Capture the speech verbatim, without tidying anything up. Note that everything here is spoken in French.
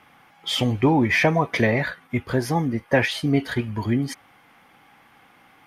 Son dos est chamois clair et présente des taches symétriques brunes.